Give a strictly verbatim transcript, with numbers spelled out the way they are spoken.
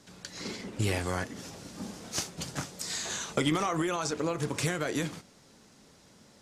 Yeah, right. Look, you might not realise it, but a lot of people care about you.